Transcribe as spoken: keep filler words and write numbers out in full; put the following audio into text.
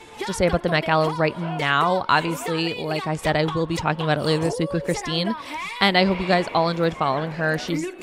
to say about the Met Gala right now. Obviously, like I said, I will be talking about it later this week with Christine, and I hope you guys all enjoyed following her. She's